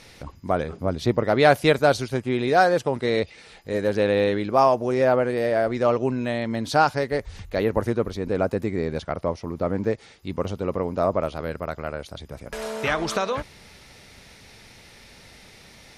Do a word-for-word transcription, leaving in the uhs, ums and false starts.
Vale, vale, sí, porque había ciertas susceptibilidades con que eh, desde Bilbao pudiera haber eh, habido algún eh, mensaje que, que ayer, por cierto, el presidente del Athletic descartó absolutamente, y por eso te lo preguntaba, para saber, para aclarar esta situación. ¿Te ha gustado?